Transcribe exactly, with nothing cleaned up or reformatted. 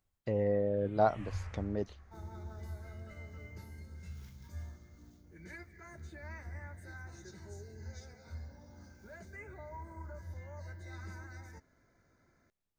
إيه لا بس كملي.